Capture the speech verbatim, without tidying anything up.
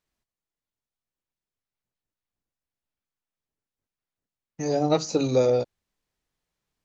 هي نفس ال